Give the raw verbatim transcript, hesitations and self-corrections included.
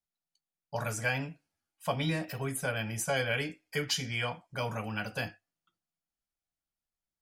Horrez gain, familia egoitzaren izaerari eutsi dio gaur egun arte.